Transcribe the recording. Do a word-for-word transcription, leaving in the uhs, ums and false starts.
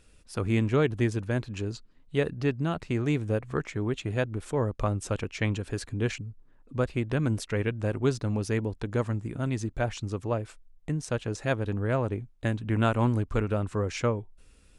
So he enjoyed these advantages, yet did not he leave that virtue which he had before upon such a change of his condition, but he demonstrated that wisdom was able to govern the uneasy passions of life, in such as have it in reality, and do not only put it on for a show.